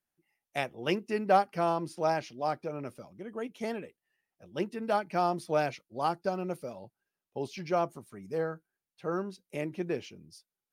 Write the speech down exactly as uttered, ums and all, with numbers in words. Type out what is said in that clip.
at linkedin.com slash LockedOnNFL. Get a great candidate at linkedin.com slash LockedOnNFL. Post your job for free there. Terms and conditions